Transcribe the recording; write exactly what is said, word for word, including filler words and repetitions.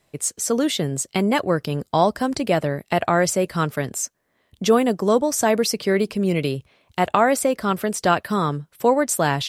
solutions, and networking all come together at R S A Conference. Join a global cybersecurity community at rsaconference.com forward slash